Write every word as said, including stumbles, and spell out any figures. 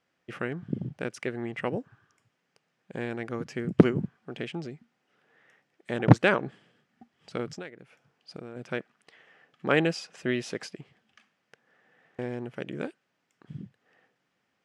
frame that's giving me trouble, and I go to blue, rotation Z, and it was down, so it's negative. So then I type minus three sixty, and if I do that,